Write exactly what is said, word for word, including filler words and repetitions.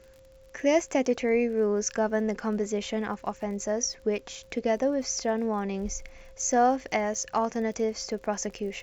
Clear statutory rules govern the composition of offences which, together with stern warnings, serve as alternatives to prosecution.